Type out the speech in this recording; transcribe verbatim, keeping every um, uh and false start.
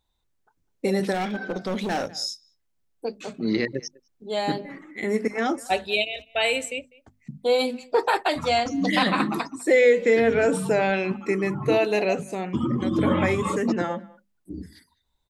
Tiene trabajo por todos lados. Yes. Yes. Anything else? Aquí en el país, sí. Yes. Sí, tiene razón. Tiene toda la razón. En otros países no.